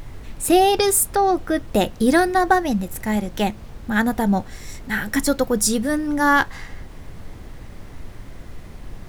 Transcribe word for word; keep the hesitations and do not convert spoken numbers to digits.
セールストークっていろんな場面で使えるけん、まあ、あなたもなんかちょっとこう自分が